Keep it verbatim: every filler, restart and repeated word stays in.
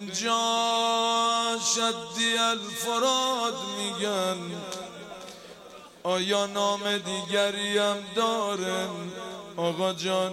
جا شدی الفرات میگن آیا نام دیگری هم داره آقا جان؟